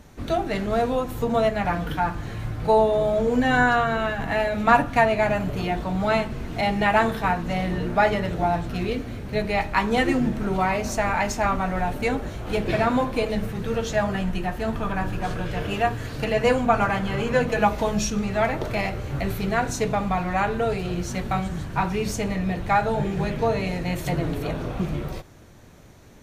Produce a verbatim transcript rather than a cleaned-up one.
De nuevo, zumo de naranja con una eh, marca de garantía como es eh, naranja del Valle del Guadalquivir. Creo que añade un plus a esa, a esa valoración y esperamos que en el futuro sea una indicación geográfica protegida que le dé un valor añadido y que los consumidores, que al final, sepan valorarlo y sepan abrirse en el mercado un hueco de, de excelencia.